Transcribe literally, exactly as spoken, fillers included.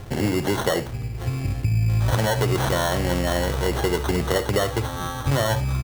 we would just like come up with a song and uh, they said, can you talk about this? No.